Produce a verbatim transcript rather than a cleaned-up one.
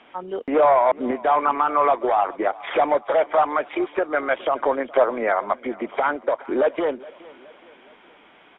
Io mi dà una mano la guardia. Siamo tre farmacisti e abbiamo messo anche un'infermiera, ma più di tanto la gente...